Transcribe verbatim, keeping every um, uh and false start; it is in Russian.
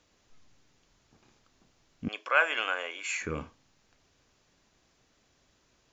неправильная еще